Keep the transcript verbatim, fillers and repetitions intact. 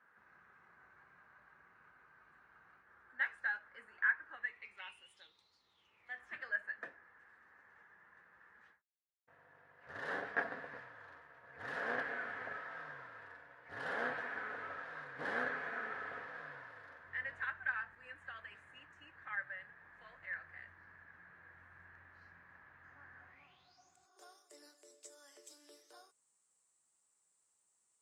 Next up is the Aquapovic exhaust system. Let's take a listen. And to top it off, we installed a C T Carbon full aero kit.